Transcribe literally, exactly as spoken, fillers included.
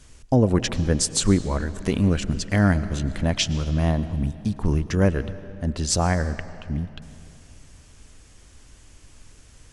all of which convinced Sweetwater that the Englishman's errand was in connection with a man whom he equally dreaded and desired to meet.